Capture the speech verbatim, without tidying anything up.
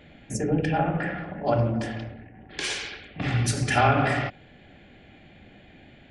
Silbertag und zum Tag